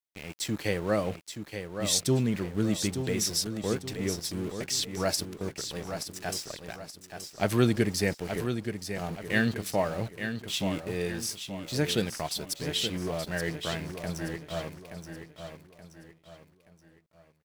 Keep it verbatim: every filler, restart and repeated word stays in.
a two K row, you still need a really big base of support to be able to express appropriately for a test like that. I have a really good example here. I have a really good example. Um, Erin Cafaro. Erin she is she's actually in the CrossFit space. She uh, married Brian McKenzie. Um,